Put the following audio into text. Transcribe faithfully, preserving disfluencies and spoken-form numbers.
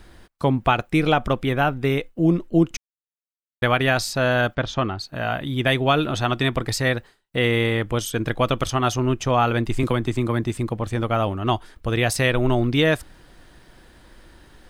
compartir la propiedad de un ucho de varias eh, personas. Eh, y da igual, o sea, no tiene por qué ser eh, pues entre cuatro personas un ucho al veinticinco, veinticinco, veinticinco por ciento cada uno. No, podría ser uno un diez.